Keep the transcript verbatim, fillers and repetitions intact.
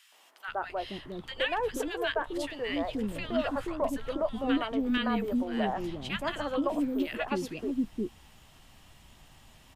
that way. So now you put some of that water in there, you can feel that her crop is a lot more malleable there. She hasn't had a lot of fruit, it has fruit.